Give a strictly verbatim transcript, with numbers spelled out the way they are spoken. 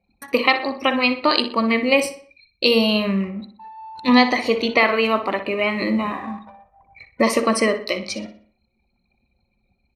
dejar un fragmento y ponerles eh, una tarjetita arriba para que vean la, la secuencia de obtención.